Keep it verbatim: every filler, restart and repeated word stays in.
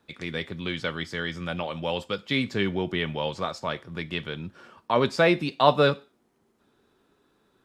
they could lose every series and they're not in Worlds, but G two will be in Worlds. That's like the given. I would say the other